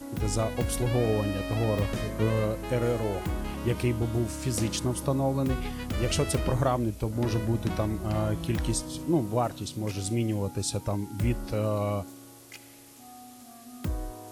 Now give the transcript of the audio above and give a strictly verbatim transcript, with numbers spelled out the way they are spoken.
за обслуговування того ер ер о, який би був фізично встановлений. Якщо це програмний, то може бути там кількість, ну, вартість може змінюватися там від